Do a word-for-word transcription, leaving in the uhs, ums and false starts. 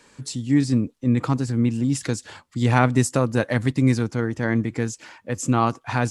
to use in, in the context of Middle East, because we have this thought that everything is authoritarian because it's not has